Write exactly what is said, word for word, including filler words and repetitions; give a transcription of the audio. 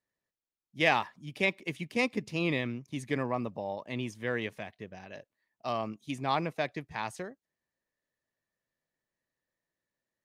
Yeah, you can't if you can't contain him, he's going to run the ball, and he's very effective at it. Um, he's not an effective passer.